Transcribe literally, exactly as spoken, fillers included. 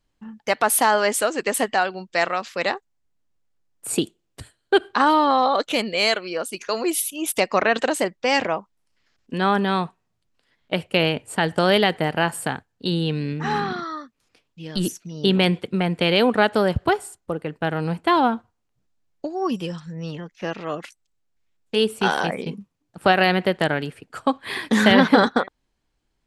¿Te ha pasado eso? ¿Se te ha saltado algún perro afuera? Sí. ¡Oh, qué nervios! ¿Y cómo hiciste a correr tras el perro? No, no. Es que saltó de la terraza y, mm, ¡Ah! y, Dios y me, mío. ent- me enteré un rato después porque el perro no estaba. Uy, Dios mío, qué horror. Sí, sí, sí, sí. Ay. Fue realmente terrorífico. Se ve-